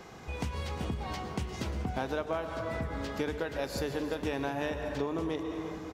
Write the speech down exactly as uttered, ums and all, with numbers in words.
Hyderabad cricket association का कहना है दोनों में